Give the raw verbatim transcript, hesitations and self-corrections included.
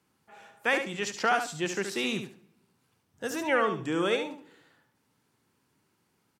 Faith, you just trust, you just receive. This isn't your own doing.